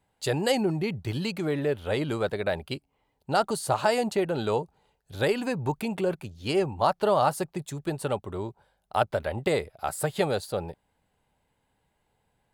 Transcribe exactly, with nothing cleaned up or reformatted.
చెన్నై నుండి ఢిల్లీకి వెళ్ళే రైలు వెతకడానికి నాకు సహాయం చేయడంలో రైల్వే బుకింగ్ క్లర్క్ ఏ మాత్రం ఆసక్తి చూపించనప్పుడు అతడంటే అసహ్యం వేస్తోంది.